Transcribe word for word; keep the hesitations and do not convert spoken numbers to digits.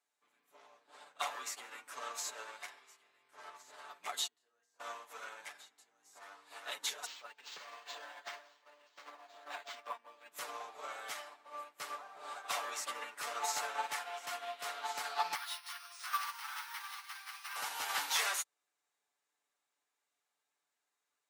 Always getting closer. I march until it's over. And just like a soldier, I keep on moving forward. Always getting closer. I march until it's over. Just